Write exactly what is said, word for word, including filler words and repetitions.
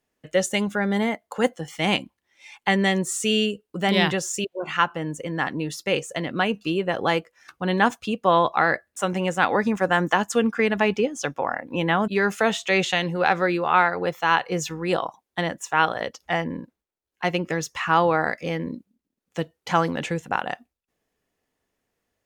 this thing for a minute, quit the thing. And then see, then yeah. you just see what happens in that new space. And it might be that like when enough people are, something is not working for them, that's when creative ideas are born. You know, your frustration, whoever you are with that, is real and it's valid. And I think there's power in the telling the truth about it.